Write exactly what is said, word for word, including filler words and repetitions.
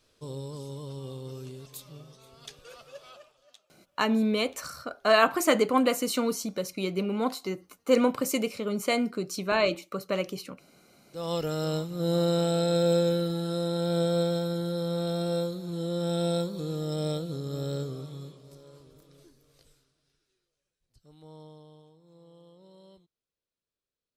À m'y mettre. Euh, après, ça dépend de la session aussi, parce qu'il y a des moments, tu es tellement pressé d'écrire une scène que tu y vas et tu te poses pas la question.